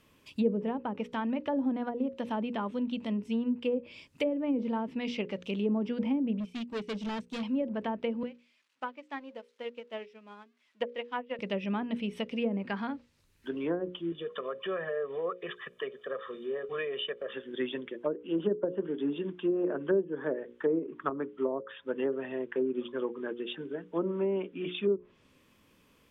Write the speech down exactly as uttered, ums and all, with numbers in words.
ये वज़रा पाकिस्तान में कल होने वाली इक़्तिसादी ताउन की तंजीम के तेरहवें इजलास में शिरकत के लिए मौजूद हैं। बी बी सी को इस इजलास की अहमियत बताते हुए पाकिस्तानी दफ्तर के तर्जुमान दफ्तर खारजा के तर्जुमान नफीस सकरिया ने कहा, दुनिया की जो तवज्जो है वो इस खित्ते की तरफ हुई है, पूरे एशिया पैसिफिक रीजन के, और एशिया पैसिफिक रीजन के अंदर जो है कई इकोनॉमिक ब्लॉक्स बने हुए हैं, कई रीजनल ऑर्गेनाइजेशंस हैं, उनमें ईसीयू